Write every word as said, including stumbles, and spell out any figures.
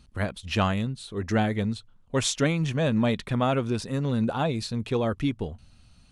Perhaps giants or dragons or strange men might come out of this inland ice and kill our people.